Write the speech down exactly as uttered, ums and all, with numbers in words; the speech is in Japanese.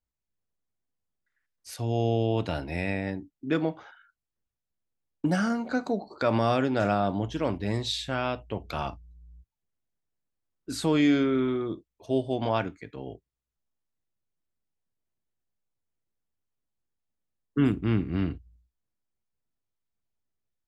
そうだね。でも、何カ国か回るなら、もちろん電車とか、そういう方法もあるけど、うんうんうん。